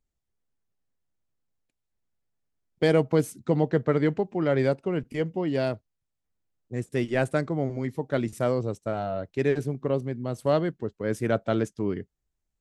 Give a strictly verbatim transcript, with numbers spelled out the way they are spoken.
Pero pues como que perdió popularidad con el tiempo y ya, este, ya están como muy focalizados hasta, ¿quieres un CrossFit más suave? Pues puedes ir a tal estudio.